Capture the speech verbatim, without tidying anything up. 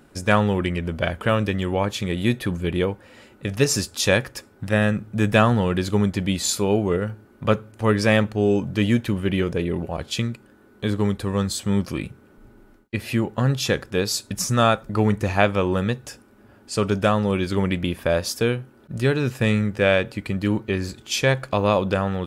is downloading in the background and you're watching a YouTube video, if this is checked, then the download is going to be slower. But for example, the YouTube video that you're watching is going to run smoothly. If you uncheck this, it's not going to have a limit, so the download is going to be faster. The other thing that you can do is check allow download